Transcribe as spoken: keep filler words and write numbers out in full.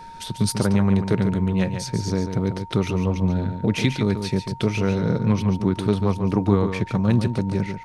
что-то на стороне мониторинга меняется из-за этого. Это тоже нужно учитывать, это тоже нужно будет, возможно, другой вообще команде поддерживать.